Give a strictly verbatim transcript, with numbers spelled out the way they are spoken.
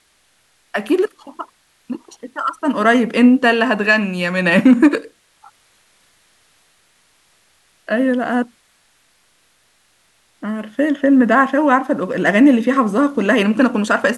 اكيد لسه شايفاه. لسه شايفاه اصلا قريب، انت اللي هتغني يا منام. ايوه لا، عارفاه الفيلم ده، عارفاه وعارفه الأغ- الاغاني اللي فيه حافظاها كلها، يعني ممكن اكون مش عارفه